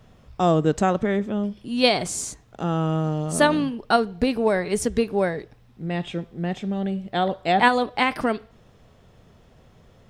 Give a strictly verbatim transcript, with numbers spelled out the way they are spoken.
Oh, the Tyler Perry film? Yes. Uh, Some a big word. It's a big word. Matri- matrimony? Al- at- Al- acrom-